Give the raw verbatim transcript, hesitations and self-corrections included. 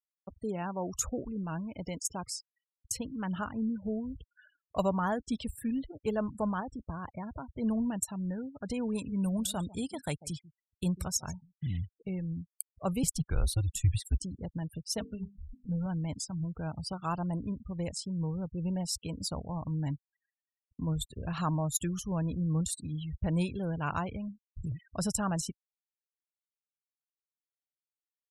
det er, hvor utrolig mange af den slags ting, man har inde i hovedet, og hvor meget de kan fylde, eller hvor meget de bare er der. Det er nogen, man tager med, og det er jo egentlig nogen, som ikke rigtig ændrer sig. Mm. Øhm, og hvis de gør, så er det typisk fordi, at man for eksempel møder en mand, som hun gør, og så retter man ind på hver sin måde, og bliver ved med at skændes over, om man må hamre støvsugeren ind i, mundst i panelet eller ej. Ikke? Mm. Og så tager man sit